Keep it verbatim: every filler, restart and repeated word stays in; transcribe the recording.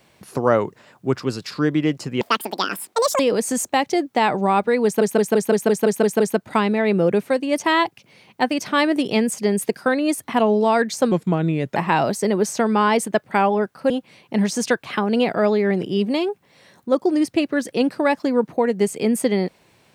throat, which was attributed to the effects of the gas. Initially, it was suspected that robbery was the, was, the, was, the, was, the, was, the, was, the, was, the, was, the, was the primary motive for the attack. At the time of the incidents, the Kearneys had a large sum of money at the house, and it was surmised that the prowler could and her sister counting it earlier in the evening. Local newspapers incorrectly reported this incident.